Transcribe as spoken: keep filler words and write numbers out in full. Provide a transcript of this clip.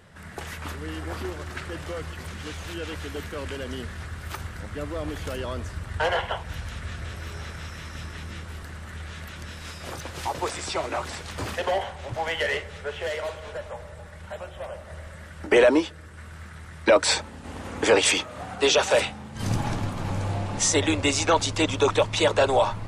Oui, bonjour, c'est Bock. Je suis avec le docteur Bellamy. On vient voir Monsieur Irons. Un instant. En position, Knox. C'est bon, vous pouvez y aller. Monsieur Irons vous attend. Très bonne soirée. Bellamy? Knox, vérifie. Déjà fait. C'est l'une des identités du docteur Pierre Danois.